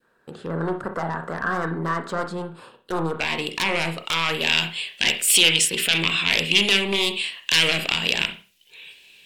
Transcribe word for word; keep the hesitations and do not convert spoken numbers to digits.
Here, let me put that out there. I am not judging anybody. I love all y'all. Like, seriously, from my heart. If you know me, I love all y'all.